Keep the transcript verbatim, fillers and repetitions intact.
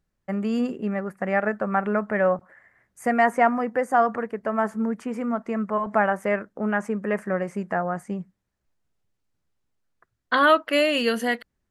Entendí y me gustaría retomarlo, pero se me hacía muy pesado porque tomas muchísimo tiempo para hacer una simple florecita o así. Ah, ok, o sea